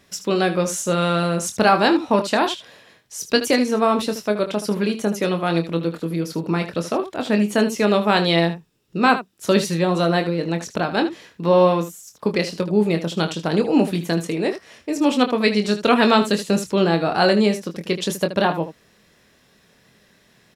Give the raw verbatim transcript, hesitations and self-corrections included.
wspólnego z, z prawem, chociaż specjalizowałam się swego czasu w licencjonowaniu produktów i usług Microsoft, a że licencjonowanie ma coś związanego jednak z prawem, bo skupia się to głównie też na czytaniu umów licencyjnych, więc można powiedzieć, że trochę mam coś z tym wspólnego, ale nie jest to takie czyste prawo.